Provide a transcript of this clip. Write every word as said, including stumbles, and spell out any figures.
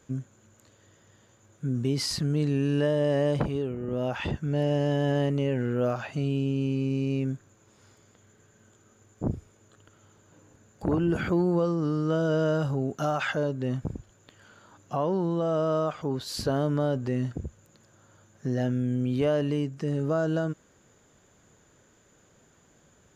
बिस्मिल्लाहिर्रहमानिर्रहीम कुल हुवल्लाहु अहद अल्लाहुस समद लम यलिद वलम